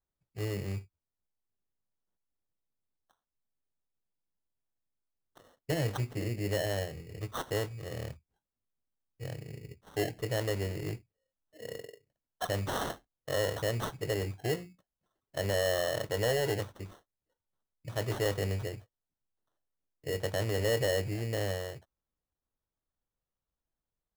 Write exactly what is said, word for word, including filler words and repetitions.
امم. لا، جبت ايدي بقى كتاب، آه، يعني كده عامل زي ايه، آه، شمس، آه، شمس كده للكل. انا بناية لنفسي، محدش يعمل زي. آه، كانت عاملة لعبة قديمة.